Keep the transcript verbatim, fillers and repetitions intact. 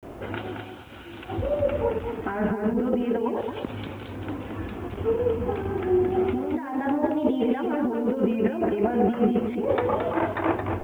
আর হলুদও দিয়ে দেবো, নুনটা আন্দাজ মতনই দিয়ে দিলাম আর হলুদও দিয়ে দিলাম। এবার দিয়ে দিচ্ছি